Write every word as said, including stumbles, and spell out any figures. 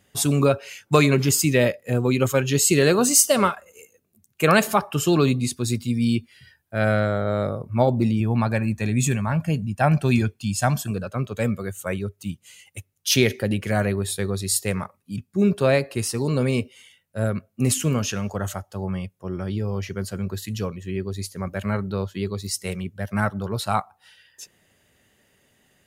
Samsung vogliono gestire, eh, vogliono far gestire l'ecosistema che non è fatto solo di dispositivi eh, mobili o magari di televisione, ma anche di tanto IoT. Samsung è da tanto tempo che fa IoT e cerca di creare questo ecosistema. Il punto è che secondo me eh, nessuno ce l'ha ancora fatta come Apple. Io ci pensavo in questi giorni sugli ecosistemi, Bernardo sugli ecosistemi, Bernardo lo sa.